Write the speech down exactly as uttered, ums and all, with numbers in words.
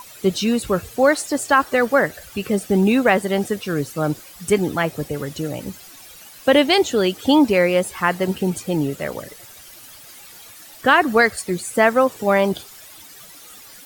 The Jews were forced to stop their work because the new residents of Jerusalem didn't like what they were doing. But eventually, King Darius had them continue their work. God works through several foreign